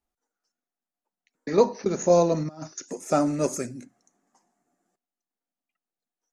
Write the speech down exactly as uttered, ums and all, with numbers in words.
They looked for the fallen masts but found nothing.